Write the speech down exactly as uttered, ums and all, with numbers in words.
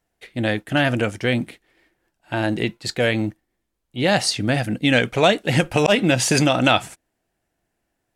you know, can I have another drink? And it just going, yes, you may have, you know, polite, politeness is not enough.